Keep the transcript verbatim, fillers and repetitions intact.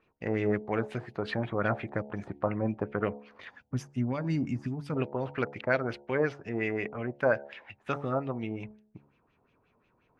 eh, por esta situación geográfica principalmente, pero pues igual y, y si gustas lo podemos platicar después. Eh, ahorita está sonando mi,